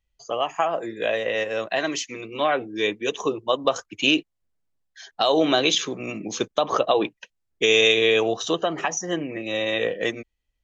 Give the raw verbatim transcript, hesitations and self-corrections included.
الصراحة آه، أنا مش من النوع اللي بيدخل المطبخ كتير، أو ماليش في في الطبخ قوي. آه، وخصوصا حاسس إن